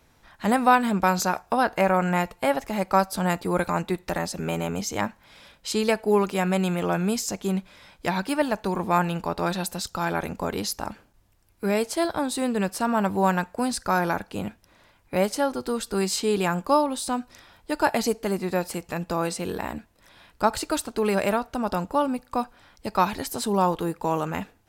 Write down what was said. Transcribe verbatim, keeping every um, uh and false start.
Hänen vanhempansa ovat eronneet, eivätkä he katsoneet juurikaan tyttärensä menemisiä. Sheila kulki ja meni milloin missäkin ja haki välillä turvaa niin kotoisasta Skylarin kodista. Rachel on syntynyt samana vuonna kuin Skylarkin. Rachel tutustui Sheilaan koulussa, joka esitteli tytöt sitten toisilleen. Kaksikosta tuli jo erottamaton kolmikko ja kahdesta sulautui kolme.